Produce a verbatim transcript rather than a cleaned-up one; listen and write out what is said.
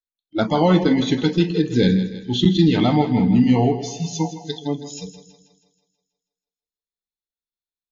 La parole est à Monsieur Patrick Hetzel, pour soutenir l'amendement numéro six cent quatre-vingt-dix-sept.